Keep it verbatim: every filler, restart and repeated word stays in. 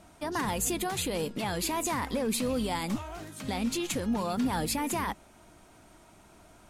德玛卸妆水秒杀价六十欧元，兰芝唇膜秒杀价